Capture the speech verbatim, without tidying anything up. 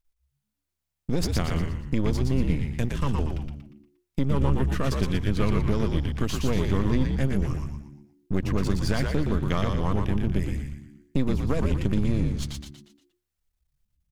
This time, he was needy and humbled. He no longer trusted in his own ability to persuade or lead anyone, which was exactly where God wanted him to be. He was ready to be used.